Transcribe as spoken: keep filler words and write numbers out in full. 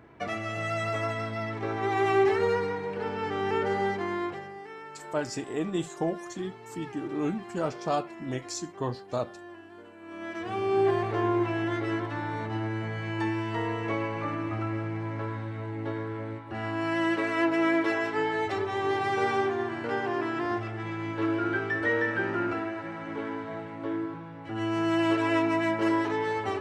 Weil sie ähnlich hoch liegt wie die Olympiastadt Mexiko-Stadt.